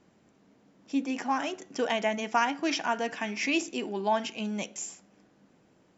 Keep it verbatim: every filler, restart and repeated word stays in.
he declined to identify which other countries it would launch in next